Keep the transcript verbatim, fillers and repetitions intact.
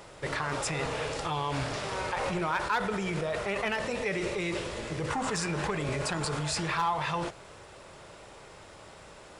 the content. Um, I, you know, I, I believe that, and, and I think that it, it, the proof is in the pudding in terms of you see how healthy